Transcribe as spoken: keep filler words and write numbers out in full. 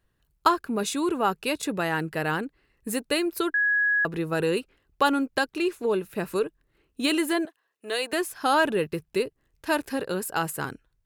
اکھ مشہوٗر واقعہٕ چھُ بیان کران زِ تٔمۍ ژوٚٹ خبرِ ورٲے پنُن تکلیف وول پھیپُھر ییٚلہِ زن نٲوِدس ہار رٔٹِتھ تہِ تھرتھر ٲس آسان۔